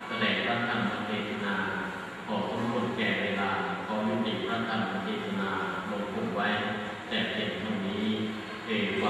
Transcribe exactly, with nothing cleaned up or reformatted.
แสดงพระธรรมเทศนาขอสมควรแก่เวลาขอยุติพระธรรมเทศนาลงคงไว้แต่เพียงเท่านี้เอง